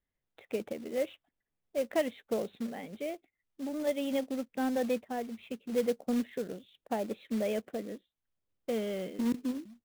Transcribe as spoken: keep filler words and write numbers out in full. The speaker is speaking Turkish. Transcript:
tüketebilir. E, karışık olsun bence. Bunları yine gruptan da detaylı bir şekilde de konuşuruz. Paylaşımda yaparız. E, hı hı.